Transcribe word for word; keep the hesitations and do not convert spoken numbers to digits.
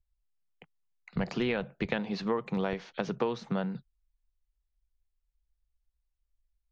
MacLeod began his working life as a postman.